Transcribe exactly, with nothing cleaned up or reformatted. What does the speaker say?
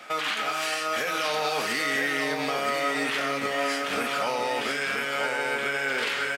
الهی من در رکاب